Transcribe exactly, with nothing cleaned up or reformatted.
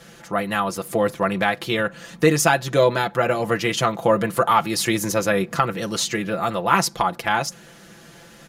right now as the fourth running back here. They decided to go Matt Breida over Jashaun Corbin for obvious reasons, as I kind of illustrated on the last podcast.